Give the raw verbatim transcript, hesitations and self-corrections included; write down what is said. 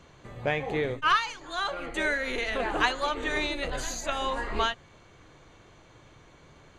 Thank you. I love durian. I love durian so much.